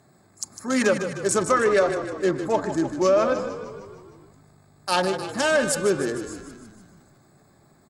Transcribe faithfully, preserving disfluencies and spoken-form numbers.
Freedom is a very uh, evocative word, and it carries with it